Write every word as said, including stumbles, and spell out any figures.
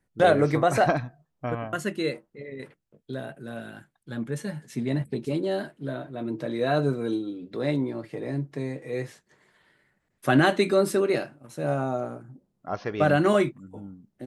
Claro, De lo que eso. pasa, lo que Ajá. pasa es que eh, la, la- la empresa, si bien es pequeña, la, la mentalidad del dueño, gerente, es fanático en seguridad, o sea, Hace bien. paranoico. Ujú.